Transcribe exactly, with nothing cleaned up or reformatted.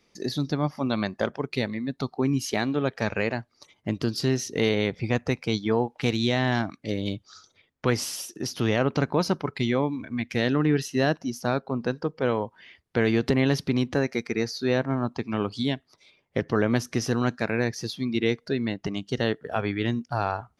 Es un tema fundamental porque a mí me tocó iniciando la carrera. Entonces, eh, fíjate que yo quería, eh, pues, estudiar otra cosa porque yo me me quedé en la universidad y estaba contento, pero, pero yo tenía la espinita de que quería estudiar nanotecnología. El problema es que esa era una carrera de acceso indirecto y me tenía que ir a, a vivir en, a,